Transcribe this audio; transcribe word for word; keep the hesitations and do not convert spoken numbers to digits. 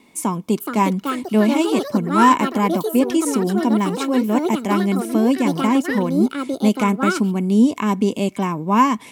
สองติดกันโดยให้เหตุผลว่าอัตราดอกเบี้ยที่สูงกำลังช่วยลดอัตราเงินเฟ้ออย่างได้ผลในการประชุมวันนี้ อาร์ บี เอ กล่าวว่า